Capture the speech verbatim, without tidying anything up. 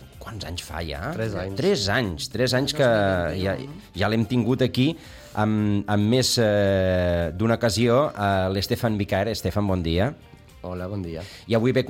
Quants anys fa ja? Tres anys. Tres anys, tres anys que ja, ja l'hem tingut aquí amb, amb més eh, d'una ocasió, eh, l'Estefan Vicaire. Estefan, bon dia. Hola, bon dia. I avui ve